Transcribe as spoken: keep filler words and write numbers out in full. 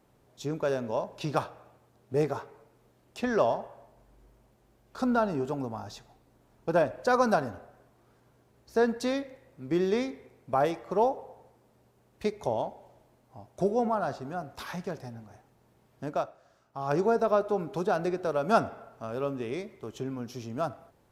지금까지 한 거 기가, 메가, 킬러, 큰 단위 이 정도만 하시고, 그 다음에 작은 단위는 센치, 밀리, 마이크로, 피코, 어, 그거만 하시면 다 해결되는 거예요. 그러니까 아 이거에다가 좀 도저히 안 되겠다 그러면 어, 여러분들이 또 질문을 주시면